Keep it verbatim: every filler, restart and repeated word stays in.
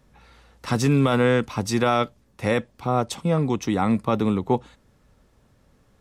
다진 마늘, 바지락, 대파, 청양고추, 양파 등을 넣고